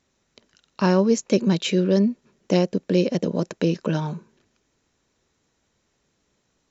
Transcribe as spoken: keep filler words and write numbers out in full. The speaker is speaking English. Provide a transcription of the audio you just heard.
I always take my children there to play at the water playground